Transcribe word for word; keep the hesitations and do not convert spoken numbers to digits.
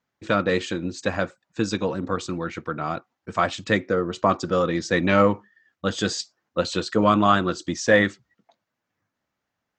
foundations to have physical in-person worship or not. If I should take the responsibility and say, no, let's just, let's just go online. Let's be safe.